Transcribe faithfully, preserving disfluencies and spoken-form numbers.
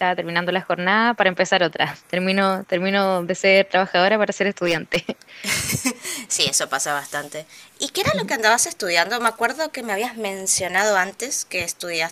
estaba terminando la jornada para empezar otra. Termino, termino de ser trabajadora para ser estudiante. Sí, eso pasa bastante. ¿Y qué era lo que andabas estudiando? Me acuerdo que me habías mencionado antes que estudiaste